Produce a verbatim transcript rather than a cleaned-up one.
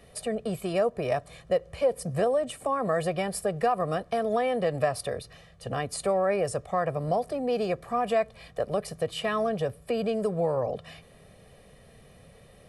Eastern Ethiopia that pits village farmers against the government and land investors. Tonight's story is a part of a multimedia project that looks at the challenge of feeding the world.